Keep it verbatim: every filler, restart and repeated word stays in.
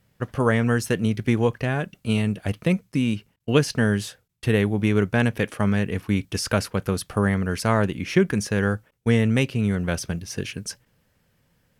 parameters that need to be looked at. And I think the listeners today will be able to benefit from it if we discuss what those parameters are that you should consider when making your investment decisions.